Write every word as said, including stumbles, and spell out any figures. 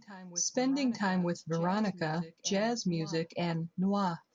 Spending time with Veronica, jazz music and noir.